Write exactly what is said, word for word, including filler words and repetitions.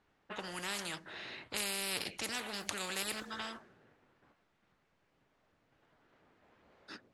como un año. Eh, ¿tiene algún problema?